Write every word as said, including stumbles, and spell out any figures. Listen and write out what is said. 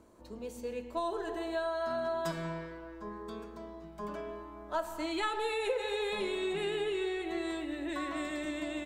Tu misericordia hacia mí.